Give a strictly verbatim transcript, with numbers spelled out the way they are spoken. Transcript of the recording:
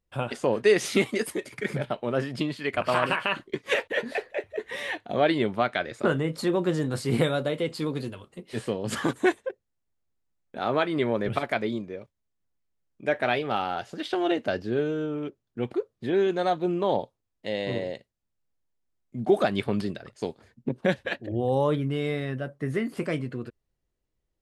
そう。で、試合で詰めてくるから同じ人種で固まる。あまりにもバカでさ。そうね、中国人の知り合いは大体中国人だもんね。そうそう。あまりにもね、バカでいいんだよ。だから今、サジェスションモデータ じゅうろく?じゅうなな 分の、えー、うん、ごが日本人だね。そう。多いね。だって全世界でってこと